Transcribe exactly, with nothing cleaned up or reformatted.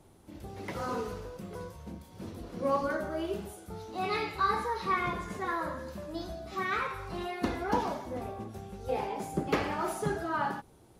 um, rollerblades. And I also have some knee pads and rollerblades. Yes, and I also got